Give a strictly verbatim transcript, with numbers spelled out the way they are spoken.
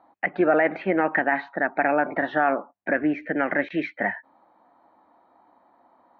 Equivalència en el cadastre per a l'entresòl previst en el registre.